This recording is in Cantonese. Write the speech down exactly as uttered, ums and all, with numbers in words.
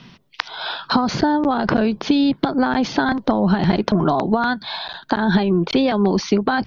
學生話佢知北拉山道係喺銅鑼灣，但係唔知有冇小巴